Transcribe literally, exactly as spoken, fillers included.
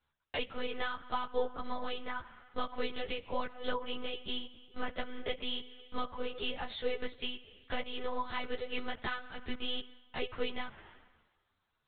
ꯑꯩꯈꯣꯏꯅ ꯚꯥꯕꯣꯛ ꯑꯃ ꯑꯣꯏꯅ ꯃꯈꯣꯏꯅ ꯔꯦꯀꯣꯔꯗ ꯂꯧꯔꯤꯉꯩꯒꯤ ꯃꯇꯝꯗꯗꯤ ꯃꯈꯣꯏꯒꯤ ꯑꯁꯣꯏꯕꯁꯤ ꯀꯔꯤꯅꯣ ꯍꯥꯏꯕꯗꯨꯒꯤ ꯃꯇꯥꯡ ꯑꯗꯨꯗꯤ ꯑꯩꯈꯣꯏꯅ